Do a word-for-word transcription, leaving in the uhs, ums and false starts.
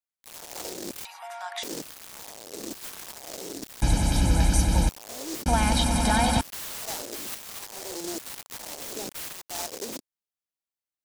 Flash diet.